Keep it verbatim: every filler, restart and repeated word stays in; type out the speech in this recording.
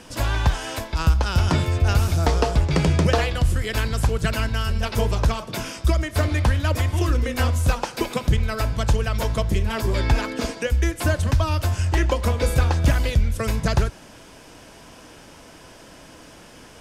Well, I no afraid and no soldier and undercover cop. Coming from the grill with full me knapsack. Book up in a rat patrol and book up in a roadblock. Them did search me back, it book up the stock. Came in front of the